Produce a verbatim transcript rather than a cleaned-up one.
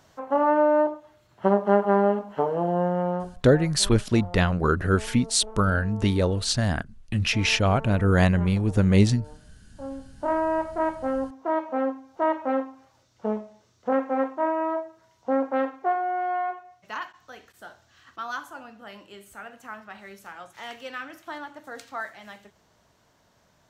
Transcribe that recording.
Darting swiftly downward, her feet spurned the yellow sand, and she shot at her enemy with amazing My last song I'm playing is Sign of the Times by Harry Styles. And again, I'm just playing like the first part and like the